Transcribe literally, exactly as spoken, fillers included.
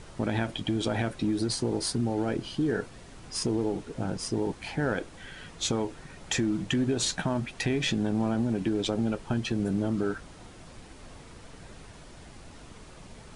what I have to do is I have to use this little symbol right here. It's a little, uh, it's a little caret. So to do this computation, then what I'm going to do is I'm going to punch in the number